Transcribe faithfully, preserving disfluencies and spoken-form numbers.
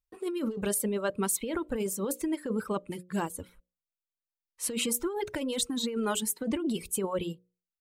выбросами в атмосферу производственных и выхлопных газов. Существует, конечно же, и множество других теорий.